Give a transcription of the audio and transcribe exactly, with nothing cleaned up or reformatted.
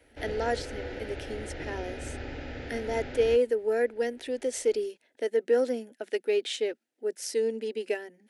and lodged him in the king's palace. And that day the word went through the city that the building of the great ship would soon be begun.